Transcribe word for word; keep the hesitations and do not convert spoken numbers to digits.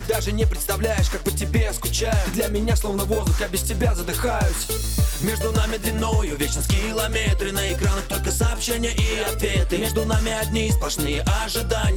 Даже не представляешь, как по тебе я скучаю. Ты для меня словно воздух, я без тебя задыхаюсь. Между нами длиною вечность километры, на экранах только сообщения и ответы. Между нами одни сплошные ожидания.